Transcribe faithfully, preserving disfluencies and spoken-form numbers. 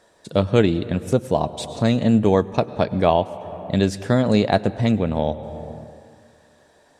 a hoodie, and flip-flops playing indoor putt-putt golf and is currently at the Penguin Hole.